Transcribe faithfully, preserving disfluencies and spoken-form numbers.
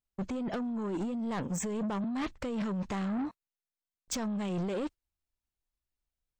Đầu tiên ông ngồi yên lặng dưới bóng mát cây hồng táo. Trong ngày lễ